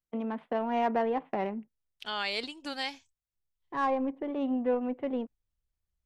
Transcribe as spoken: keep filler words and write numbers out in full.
A animação é A Bela e a Fera. Ah, é lindo, né? Ai, é muito lindo, muito lindo.